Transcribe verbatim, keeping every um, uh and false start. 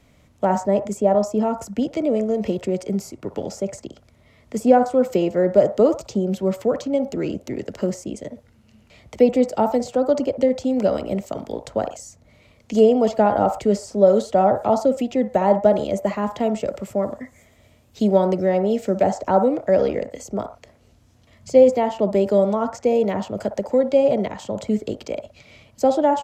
Last night, the Seattle Seahawks beat the New England Patriots in Super Bowl sixty. The Seahawks were favored, but both teams were fourteen and three through the postseason. The Patriots offense struggled to get their team going and fumbled twice. The game, which got off to a slow start, also featured Bad Bunny as the halftime show performer. He won the Grammy for Best Album earlier this month. Today is National Bagel and Lox Day, National Cut the Cord Day, and National Toothache Day. It's also National